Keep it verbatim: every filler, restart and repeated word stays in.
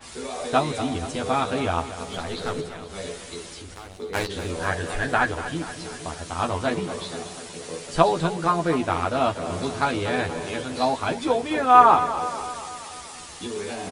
当即眼前发黑啊，啥也看不见，还是就开始拳打脚踢，把他打倒在地。乔成刚被打得睁不开眼，连声高喊救命啊！